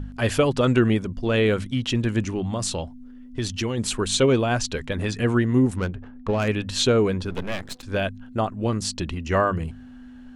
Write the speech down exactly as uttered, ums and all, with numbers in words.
I felt under me the play of each individual muscle. His joints were so elastic and his every movement glided so into the next that not once did he jar me.